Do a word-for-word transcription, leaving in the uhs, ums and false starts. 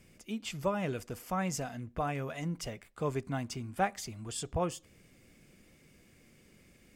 Each vial of the Pfizer and BioNTech COVID nineteen vaccine was supposed